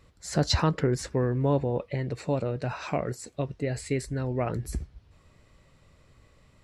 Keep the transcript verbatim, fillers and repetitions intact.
Such hunters would move and follow the herds on their seasonal runs.